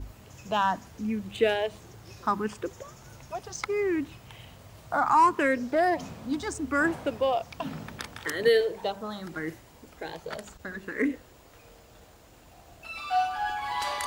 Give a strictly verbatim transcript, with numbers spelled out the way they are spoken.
that you just published a book, which is huge. Or authored, birth. You just birthed the book. It is definitely a birth process, for sure.